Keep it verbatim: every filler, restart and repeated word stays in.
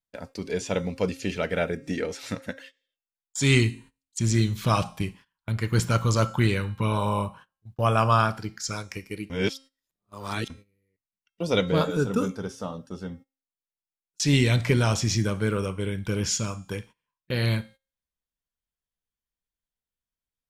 a tut- e sarebbe un po' difficile creare Dio, secondo me. Sì, sì, sì, infatti, anche questa cosa qui è un po', un po' alla Matrix, anche che Eh, richiede vai. Però Ma sarebbe, eh, tu, sarebbe interessante, sì. sì, anche là, sì, sì, davvero, davvero interessante. Eh,